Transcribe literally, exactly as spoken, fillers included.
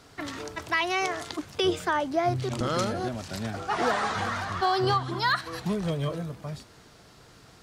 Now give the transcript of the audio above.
Matanya putih saja itu. Putih aja matanya. Iya. Nyonyoknya. Oh, nyonyoknya lepas.